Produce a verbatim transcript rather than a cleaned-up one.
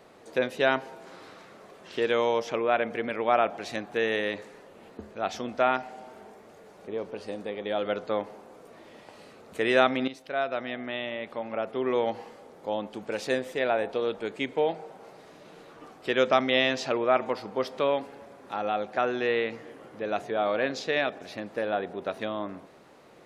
Quiero saludar en primer lugar al presidente de la Xunta, querido presidente, querido Alberto. Querida ministra, también me congratulo con tu presencia y la de todo tu equipo. Quiero también saludar, por supuesto, al alcalde de la ciudad de Orense, al presidente de la Diputación